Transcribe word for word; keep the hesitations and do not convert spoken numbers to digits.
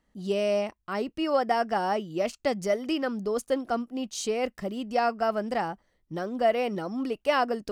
ಯೇ ಐ.ಪಿ.ಒ.ದಾಗ ಎಷ್ಟ ಜಲ್ದಿ ನಮ್ ದೋಸ್ತನ್ ಕಂಪನಿದ್ ಷೇರ್ ಖರೀದ್ಯಾಗ್ಯಾವಂದ್ರ ನಂಗರೆ ನಂಬ್ಲಿಕ್ಕೇ ಆಗಲ್ತು.